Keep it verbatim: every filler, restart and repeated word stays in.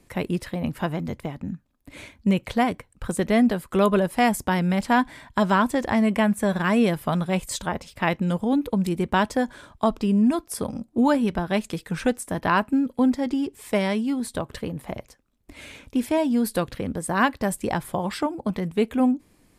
K I-Training verwendet werden. Nick Clegg, President of Global Affairs bei Meta, erwartet eine ganze Reihe von Rechtsstreitigkeiten rund um die Debatte, ob die Nutzung urheberrechtlich geschützter Daten unter die Fair-Use-Doktrin fällt. Die Fair-Use-Doktrin besagt, dass die Erforschung und Entwicklung